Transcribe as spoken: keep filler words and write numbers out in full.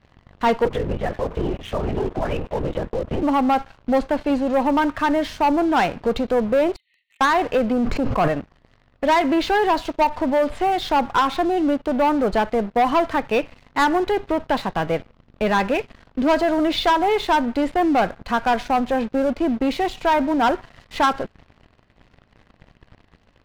হাইকোর্টের বিচারপতি শহীদুল করিম ও বিচারপতি মোহাম্মদ মোস্তাফিজুর রহমান খানের সমন্বয়ে গঠিত বেঞ্চ রায়ের এদিন ঠিক করেন। রায়ের বিষয়ে রাষ্ট্রপক্ষ বলছে, সব আসামির মৃত্যুদণ্ড যাতে বহাল থাকে এমনটাই প্রত্যাশা তাদের। এর আগে দু হাজার উনিশ সালে সাত ডিসেম্বর ঢাকার সন্ত্রাস বিরোধী বিশেষ ট্রাইব্যুনাল সাত